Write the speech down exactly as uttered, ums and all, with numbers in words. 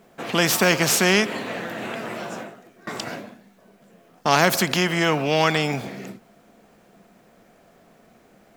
Please take a seat. I have to give you a warning.